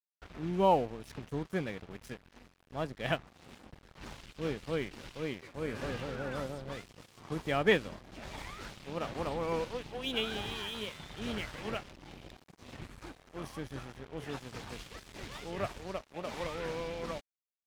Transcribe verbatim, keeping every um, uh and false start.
うわお、しかも上手んだけどこいつ。マジかよ。ほいほいほいほいほいほいほいほいほいほい。こいつやべえぞ。ほらほらほら、おお、いいねいいねいいねいいね、ほら。おしよしよしよしよしよしよしよし。ほらほらほらほらほらほら。